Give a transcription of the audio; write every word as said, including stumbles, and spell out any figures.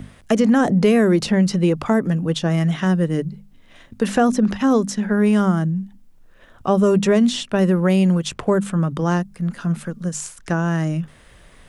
I did not dare return to the apartment which I inhabited, but felt impelled to hurry on, although drenched by the rain which poured from a black and comfortless sky.